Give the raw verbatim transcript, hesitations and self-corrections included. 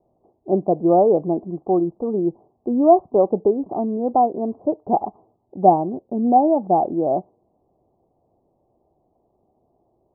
In February of nineteen forty-three, the U S built a base on nearby Amchitka. Then, in May of that year,